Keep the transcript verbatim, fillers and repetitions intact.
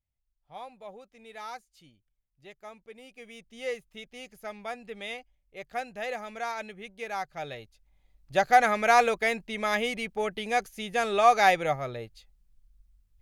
हम बहुत निराश छी जे कंपनीक वित्तीय स्थितिक सम्बन्धमे एखन धरि हमरा अनभिज्ञ राखल अछि, जखन हमरा लोकनि तिमाही रिपोर्टिंगक सीजन लग आबि रहल अछि।